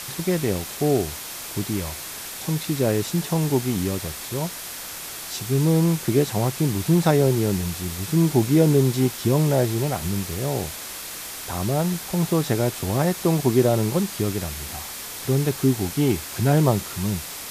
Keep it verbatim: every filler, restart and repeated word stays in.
소개되었고 곧이어 청취자의 신청곡이 이어졌죠. 지금은 그게 정확히 무슨 사연이었는지 무슨 곡이었는지 기억나지는 않는데요. 다만 평소 제가 좋아했던 곡이라는 건 기억이 납니다. 그런데 그 곡이 그날만큼은